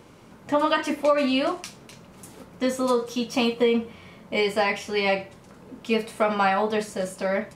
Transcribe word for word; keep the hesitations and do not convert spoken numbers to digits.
Tomodachi for you. This little keychain thing is actually a gift from my older sister.